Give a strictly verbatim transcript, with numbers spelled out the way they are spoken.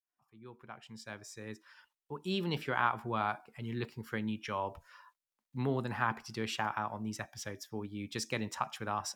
for your production services, or even if you're out of work and you're looking for a new job, more than happy to do a shout out on these episodes for you. Just get in touch with us